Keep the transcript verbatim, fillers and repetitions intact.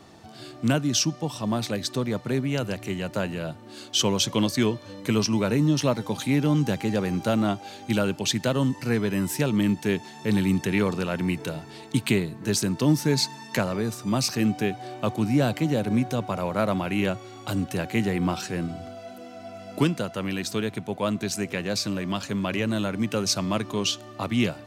Nadie supo jamás la historia previa de aquella talla. Solo se conoció que los lugareños la recogieron de aquella ventana y la depositaron reverencialmente en el interior de la ermita, y que, desde entonces, cada vez más gente acudía a aquella ermita para orar a María ante aquella imagen. Cuenta también la historia que poco antes de que hallasen la imagen mariana en la ermita de San Marcos, había,